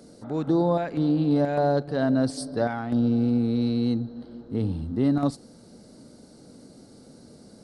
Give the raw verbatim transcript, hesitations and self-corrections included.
نعبد وإياك نستعين اهدنا